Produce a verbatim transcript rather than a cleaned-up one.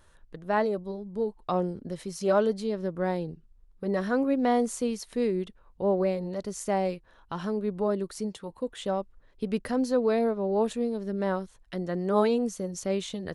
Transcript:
but valuable book on the physiology of the brain. When a hungry man sees food, or when, let us say, a hungry boy looks into a cookshop, he becomes aware of a watering of the mouth and a gnawing sensation